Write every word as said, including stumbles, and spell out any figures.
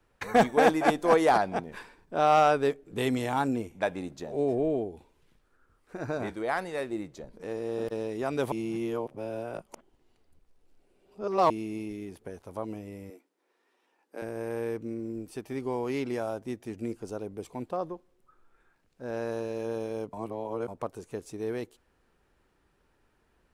di quelli dei tuoi anni. Uh, de, dei miei anni? Da dirigente. Oh, oh. Dei tuoi anni da dirigente. Eh, gli anni fa io, beh, là, aspetta, fammi... Eh, se ti dico Ilia, Titishnik sarebbe scontato. Eh, a parte scherzi dei vecchi.